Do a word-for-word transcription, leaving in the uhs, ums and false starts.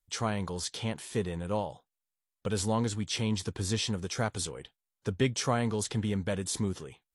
triangles can't fit in at all. But as long as we change the position of the trapezoid, the big triangles can be embedded smoothly.